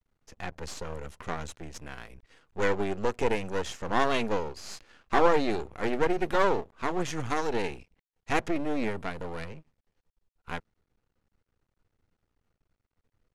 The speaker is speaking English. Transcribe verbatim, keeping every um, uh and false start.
episode of Crosby's Nine, where we look at English from all angles. How are you? Are you ready to go? How was your holiday? Happy New Year, by the way.